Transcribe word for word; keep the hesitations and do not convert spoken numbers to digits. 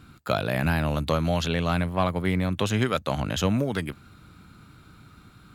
Ja näin ollen toi mooselilainen valkoviini on tosi hyvä tohon ja se on muutenkin